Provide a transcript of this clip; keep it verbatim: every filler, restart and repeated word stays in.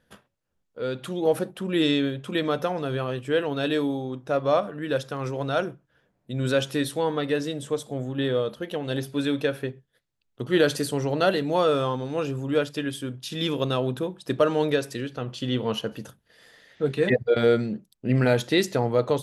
Euh, tout, en fait, tous les, tous les matins, on avait un rituel. On allait au tabac. Lui, il achetait un journal. Il nous achetait soit un magazine, soit ce qu'on voulait, euh, truc, et on allait se poser au café. Donc lui, il a acheté son journal. Et moi, euh, à un moment, j'ai voulu acheter le, ce petit livre Naruto. C'était pas le manga, c'était juste un petit livre, un chapitre. Et, Ok. euh, il me l'a acheté. C'était en vacances.